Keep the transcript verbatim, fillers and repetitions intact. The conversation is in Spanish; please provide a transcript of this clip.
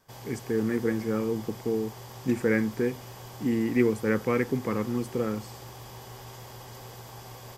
este, una diferencia un poco diferente. Y digo, estaría padre comparar nuestras